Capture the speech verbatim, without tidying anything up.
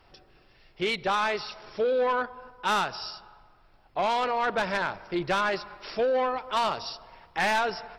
He dies for us, on our behalf. He dies for us as